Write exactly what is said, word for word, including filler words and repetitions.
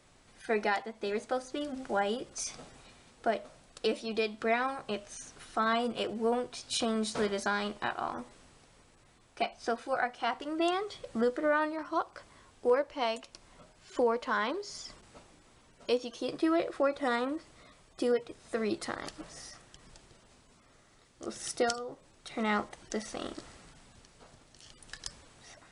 forgot that they were supposed to be white, but if you did brown, it's fine. It won't change the design at all. Okay, so for our capping band, loop it around your hook or peg four times. If you can't do it four times, do it three times. It will still turn out the same.